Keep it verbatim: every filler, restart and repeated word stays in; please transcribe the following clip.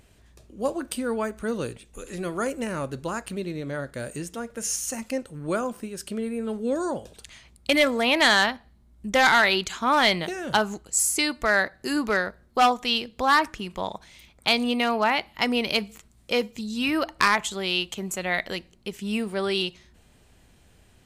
What would cure white privilege? You know, right now, the black community in America is like the second wealthiest community in the world. In Atlanta, there are a ton yeah. of super, uber wealthy black people. And you know what? I mean, if if you actually consider, like, if you really